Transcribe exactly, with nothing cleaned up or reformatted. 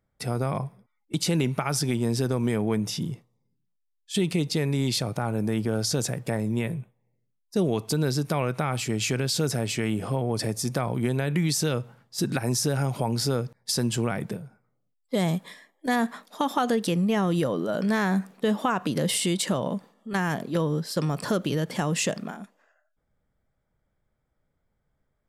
调到一千零八十个颜色都没有问题，所以可以建立小大人的一个色彩概念。这我真的是到了大学学了色彩学以后，我才知道原来绿色是蓝色和黄色生出来的。对，那画画的颜料有了，那对画笔的需求，那有什么特别的挑选吗？